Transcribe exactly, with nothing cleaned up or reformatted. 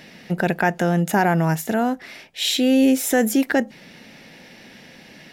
încărcată în țara noastră și să zică